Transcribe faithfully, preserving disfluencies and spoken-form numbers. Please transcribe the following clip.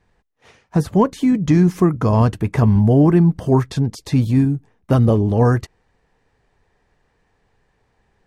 Has what you do for God become more important to you than the Lord